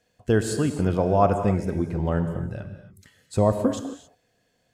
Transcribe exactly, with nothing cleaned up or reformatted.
their sleep, and there's a lot of things that we can learn from them. So our first